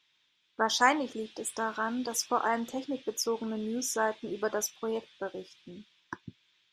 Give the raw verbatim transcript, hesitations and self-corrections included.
Wahrscheinlich liegt es daran, dass vor allem technikbezogene Newsseiten über das Projekt berichten.